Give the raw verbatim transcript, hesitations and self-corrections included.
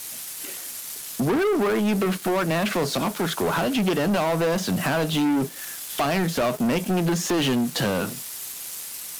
Where were you before Nashville Software School? How did you get into all this, and how did you find yourself making a decision to